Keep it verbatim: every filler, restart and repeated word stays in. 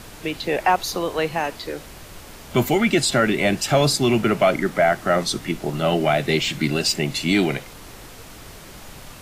Me too. Absolutely had to. Before we get started, Ann, tell us a little bit about your background so people know why they should be listening to you when it